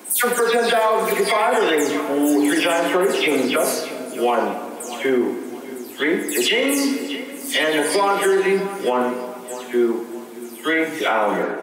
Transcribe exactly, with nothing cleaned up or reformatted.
Two for ten thousand fifty-five, everything three times straight, change up. One, two, three, cha-ching. And the swan jersey, one, two, three, Islander.